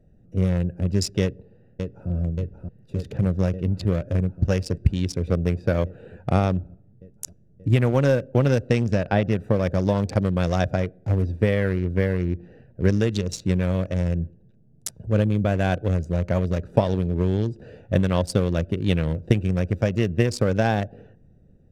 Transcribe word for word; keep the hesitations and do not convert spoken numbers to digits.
and I just get it, um, it just kind of like into a, in a place of peace or something. So, um, you know, one of the, one of the things that I did for like a long time in my life, I, I was very, very religious, you know, and what I mean by that was like I was like following rules, and then also like, you know, thinking like if I did this or that,